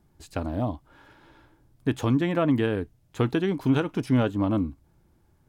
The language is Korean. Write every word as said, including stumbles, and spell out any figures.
쓰잖아요. 근데 전쟁이라는 게 절대적인 군사력도 중요하지만은